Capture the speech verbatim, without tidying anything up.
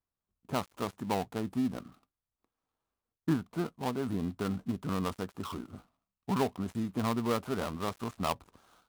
kastas tillbaka i tiden. Ute var det vintern nittonhundrasextiosju och rockmusiken hade börjat förändras så snabbt